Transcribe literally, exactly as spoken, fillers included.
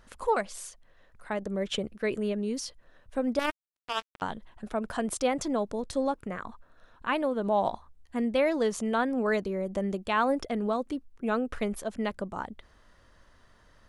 "Of course," cried the merchant, greatly amused. "From Baghdad and from Constantinople to Lucknow. I know them all, and there lives none worthier than the gallant and wealthy young Prince of Nekabad."